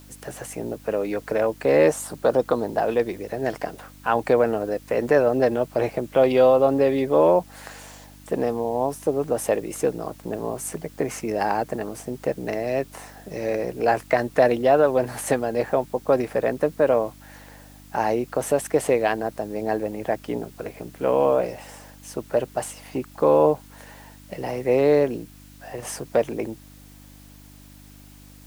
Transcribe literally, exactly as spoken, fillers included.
estás haciendo, pero yo creo que es súper recomendable vivir en el campo. Aunque bueno, depende de dónde, ¿no? Por ejemplo, yo donde vivo tenemos todos los servicios, ¿no? Tenemos electricidad, tenemos internet, eh, el alcantarillado, bueno, se maneja un poco diferente, pero hay cosas que se gana también al venir aquí, ¿no? Por ejemplo, es súper pacífico, el aire es súper limpio.